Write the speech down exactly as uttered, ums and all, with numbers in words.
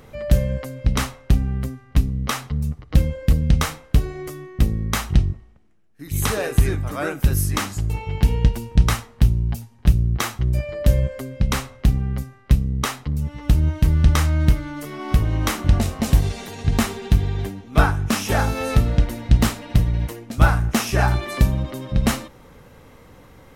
He says in parentheses, my shot, my shot.